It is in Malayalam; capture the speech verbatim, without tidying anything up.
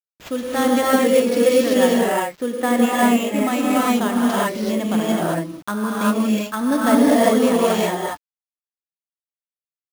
സുൽത്താന്റെ സുൽത്താനെ ആദ്യമായി കാണുന്ന ഇങ്ങനെ പറഞ്ഞു, അങ്ങുന്നേ അങ്ങ് കരുതുന്ന പോലെയല്ല.